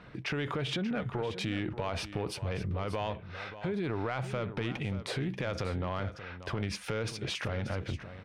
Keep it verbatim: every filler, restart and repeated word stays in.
Trivia question Trivia brought question to you by Sportsmate Mobile. Who did Rafa beat in two thousand nine to win his first Australian Open?